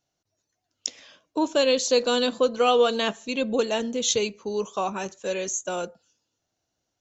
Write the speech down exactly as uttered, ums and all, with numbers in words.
او فرشتگان خود را با نفیر بلند شیپور خواهد فرستاد.